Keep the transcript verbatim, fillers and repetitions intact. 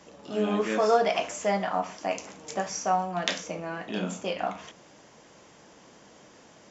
you follow the accent of like the song or the singer instead of